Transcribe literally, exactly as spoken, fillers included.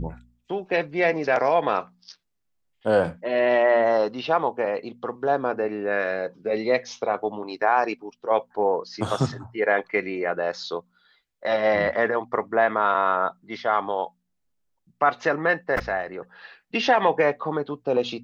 Tu che vieni da Roma, Eh, eh, diciamo che il problema del- degli extracomunitari purtroppo si fa sentire anche lì adesso. Eh, ed è un problema, diciamo, parzialmente serio. Diciamo che come tutte le città